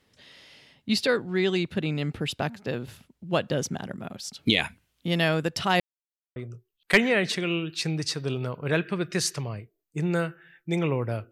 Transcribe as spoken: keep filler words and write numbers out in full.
you start really putting in perspective what does matter most. Yeah. You know, the time. കഴിഞ്ഞ ആഴ്ചകളിൽ ചിന്തിച്ചതിൽ നിന്ന് ഒരല്പ വ്യത്യസ്തമായി ഇന്ന് നിങ്ങളോട്